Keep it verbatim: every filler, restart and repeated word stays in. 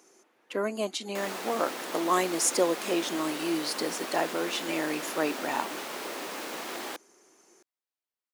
During engineering work, the line is still occasionally used as a diversionary freight route.